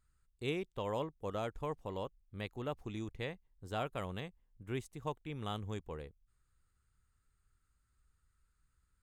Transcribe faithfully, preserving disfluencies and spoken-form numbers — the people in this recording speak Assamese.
এই তৰল পদাৰ্থৰ ফলত মেকুলা ফুলি উঠে, যাৰ কাৰণে দৃষ্টিশক্তি ম্লান হৈ পৰে।